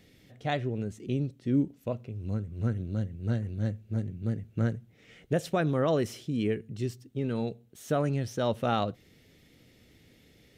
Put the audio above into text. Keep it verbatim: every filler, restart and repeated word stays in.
Casualness into fucking money, money, money, money, money, money, money, money. That's why Maral is here, just, you know, selling herself out.